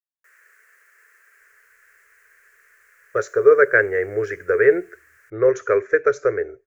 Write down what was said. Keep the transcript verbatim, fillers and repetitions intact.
Pescador de canya i músic de vent, no els cal fer testament.